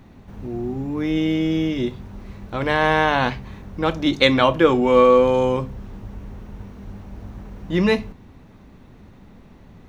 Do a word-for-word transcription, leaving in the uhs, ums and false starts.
อุ้ยเอาหน้า not the end of the world ยิ้มเลย